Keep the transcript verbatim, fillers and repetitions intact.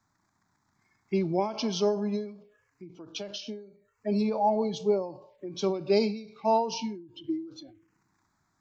He watches over you, He protects you, and He always will until the day He calls you to be with Him.